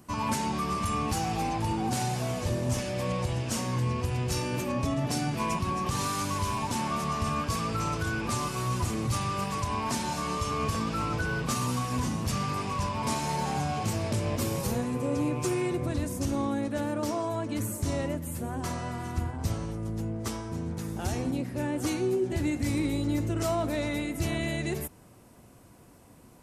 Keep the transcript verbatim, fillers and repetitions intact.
Ходи, да веди, не трогай девиц.